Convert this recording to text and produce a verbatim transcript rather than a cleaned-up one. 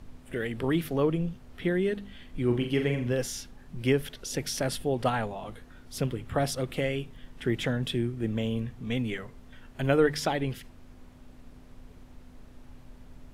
After a brief loading period, you will be given this gift successful dialog. Simply press OK to return to the main menu. Another exciting